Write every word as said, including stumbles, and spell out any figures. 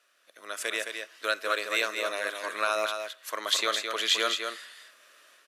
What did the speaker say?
una feria durante varios días donde van a haber jornadas, formación, exposición